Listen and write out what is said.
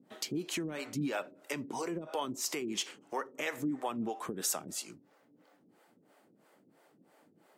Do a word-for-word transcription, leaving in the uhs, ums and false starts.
Take your idea and put it up on stage where everyone will criticize you.